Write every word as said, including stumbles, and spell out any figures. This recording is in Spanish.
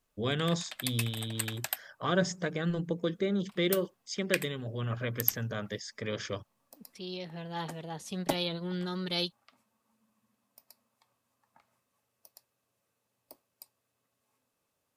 buenos y ahora se está quedando un poco el tenis, pero siempre tenemos buenos representantes, creo yo. Sí, es verdad, es verdad. Siempre hay algún nombre ahí.